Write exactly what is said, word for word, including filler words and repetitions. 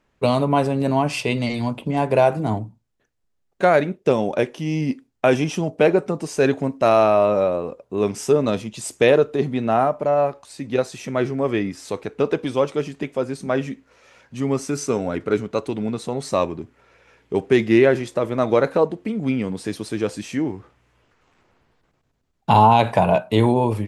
Procurando, mas eu ainda não achei nenhuma que me agrade, não. Cara, então, é que a gente não pega tanto série quando tá lançando, a gente espera terminar pra conseguir assistir mais de uma vez. Só que é tanto episódio que a gente tem que fazer isso mais de, de uma sessão. Aí pra juntar todo mundo é só no sábado. Eu peguei, a gente tá vendo agora aquela do Pinguim, eu não sei se você já assistiu. Ah, cara, eu ouvi